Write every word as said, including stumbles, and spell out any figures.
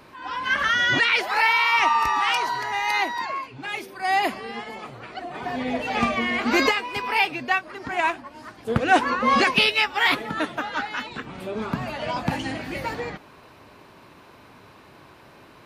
Nice play! Nice play! Nice play! Gedak ni pre, gedak ni pre ah. Wala, gakingi pre.